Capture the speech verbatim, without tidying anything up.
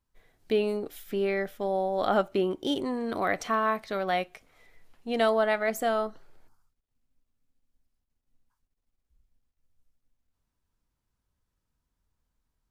being fearful of being eaten or attacked or like, you know, whatever. So,